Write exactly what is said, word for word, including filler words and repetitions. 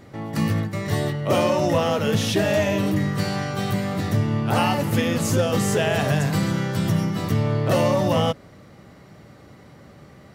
Oh, what a shame, I feel so sad. Oh, what